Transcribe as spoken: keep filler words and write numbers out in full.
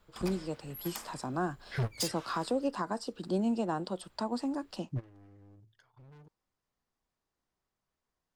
분위기가 되게 비슷하잖아. 그래서 가족이 다 같이 빌리는 게 난 더 좋다고 생각해. 음,